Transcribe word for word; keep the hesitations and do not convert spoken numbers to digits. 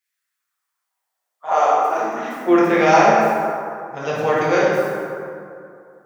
हाँ, पुर्तगाल मतलब पोर्टुगल।